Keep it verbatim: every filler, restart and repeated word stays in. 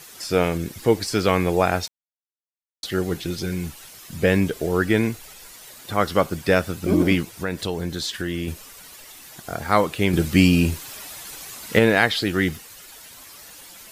It um, focuses on the last, which is in Bend, Oregon. It talks about the death of the Ooh. movie rental industry, uh, how it came to be, and it actually re-